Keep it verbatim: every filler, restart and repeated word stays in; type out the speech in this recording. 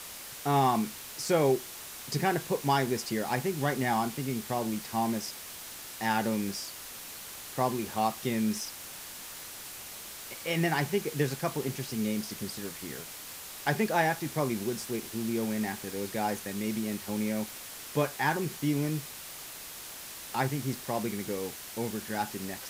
Um, so, to kind of put my list here, I think right now I'm thinking probably Thomas, Adams, probably Hopkins, and then I think there's a couple interesting names to consider here. I think I actually probably would slate Julio in after those guys, then maybe Antonio, but Adam Thielen, I think he's probably going to go overdrafted next